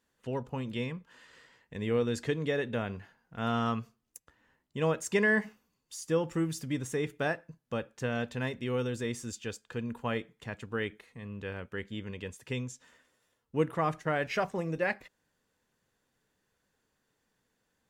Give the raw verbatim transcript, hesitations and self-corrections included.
four-point game, and the Oilers couldn't get it done. Um, you know what? Skinner still proves to be the safe bet, but uh, tonight the Oilers aces just couldn't quite catch a break and uh, break even against the Kings. Woodcroft tried shuffling the deck.